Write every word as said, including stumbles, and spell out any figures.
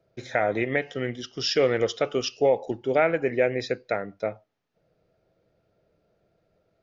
radicali mettono in discussione lo status quo culturale degli anni settanta.